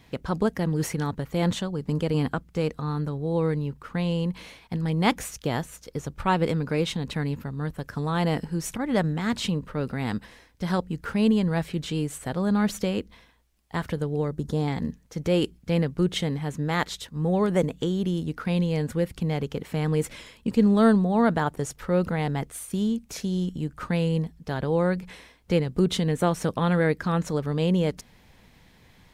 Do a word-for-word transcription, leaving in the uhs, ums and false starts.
Get Public. I'm Lucy Nalpathanchil. We've been getting an update on the war in Ukraine. And my next guest is a private immigration attorney from North Carolina who started a matching program to help Ukrainian refugees settle in our state after the war began. To date, Dana Buchin has matched more than eighty Ukrainians with Connecticut families. You can learn more about this program at c t ukraine dot org. Dana Buchin is also honorary consul of Romania.